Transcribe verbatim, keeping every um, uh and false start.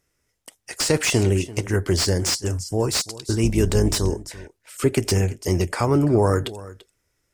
Exceptionally, it represents the voiced labiodental fricative in the common word.